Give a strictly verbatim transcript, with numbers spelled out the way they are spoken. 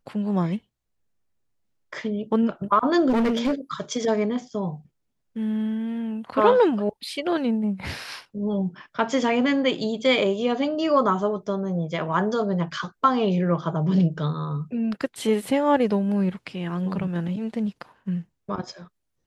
궁금하네. 그니까. 언, 나는 근데 언, 계속 같이 자긴 했어. 음, 그러니까, 그러면 뭐, 신혼이네. 어, 같이 자긴 했는데, 이제 아기가 생기고 나서부터는 이제 완전 그냥 각방의 길로 가다 보니까. 음, 그치. 생활이 너무 이렇게 안 어, 그러면 힘드니까. 음. 맞아.